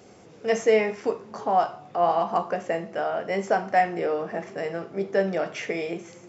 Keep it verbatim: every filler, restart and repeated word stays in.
let's say food court or hawker centre then sometime they will have like you know return your trays